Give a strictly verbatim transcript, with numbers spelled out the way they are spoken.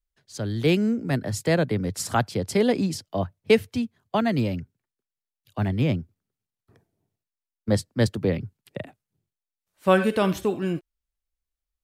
så længe man erstatter det med stracciatella-is og heftig onanering. Onanering. Mas- masturbering. Ja. Folkedomstolen